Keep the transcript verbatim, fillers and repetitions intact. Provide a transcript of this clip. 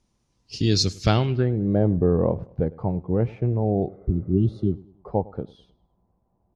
He is a founding member of the Congressional Progressive Caucus.